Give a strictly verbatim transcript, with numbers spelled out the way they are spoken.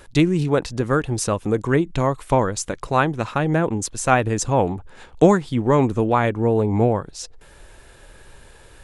Daily he went to divert himself in the great dark forest that climbed the high mountains beside his home, or he roamed the wide rolling moors.